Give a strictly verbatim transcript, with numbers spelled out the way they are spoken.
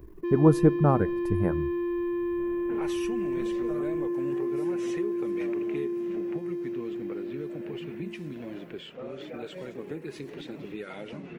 It was hypnotic to him. Assumo esse programa como um programa seu também, porque o público idoso no Brasil é composto por vinte e um milhões de pessoas, das quais noventa e cinco por cento viajam.